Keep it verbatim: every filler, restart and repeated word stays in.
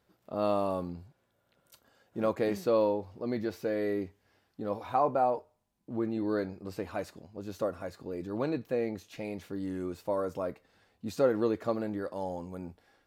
Um, you know, okay, so let me just say, you know, how about when you were in, let's say, high school? Let's just start in high school age. Or when did things change for you as far as like you started really coming into your own? When